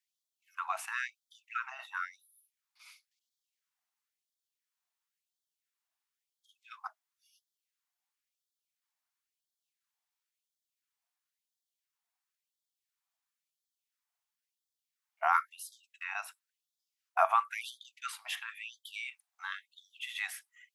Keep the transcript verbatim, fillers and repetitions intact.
Esse negócio é de planejar, entendeu? Ah, isso, certeza. A vantagem de eu só me inscrever em que, né, como eu te disse,